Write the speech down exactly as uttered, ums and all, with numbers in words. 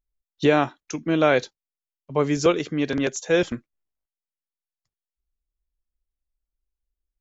Ja, tut mir leid. Aber wie soll ich mir denn jetzt helfen?